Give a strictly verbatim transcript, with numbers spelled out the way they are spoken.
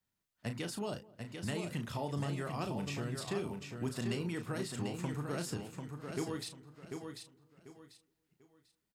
And guess what? And guess now what? you can call them now on your auto insurance your too, auto insurance with the too. Name Your Price tool from Progressive. From Progressive. It works. It works. It works.